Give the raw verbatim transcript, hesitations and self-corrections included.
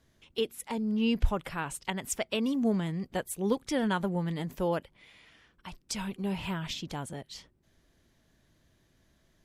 It's a new podcast, and it's for any woman that's looked at another woman and thought, I don't know how she does it.